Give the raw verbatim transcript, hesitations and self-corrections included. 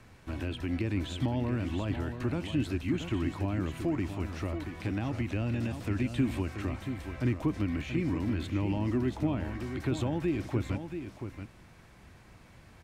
has been getting smaller and lighter. Productions that used to require a forty foot truck can now be done in a thirty-two foot truck. An equipment machine room is no longer required because all the equipment